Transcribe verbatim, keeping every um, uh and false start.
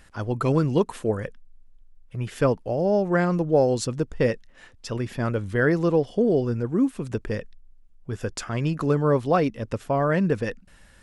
I will go and look for it." And he felt all round the walls of the pit till he found a very little hole in the roof of the pit, with a tiny glimmer of light at the far end of it.